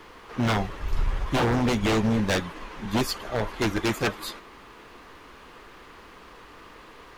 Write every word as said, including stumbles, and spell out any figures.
No, he only gave me the gist of his research.